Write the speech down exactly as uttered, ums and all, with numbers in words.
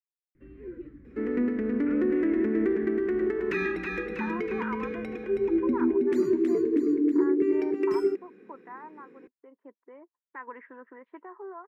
নাগরিকদের ক্ষেত্রে নাগরিক সুযোগ সুবিধা সেটা হলো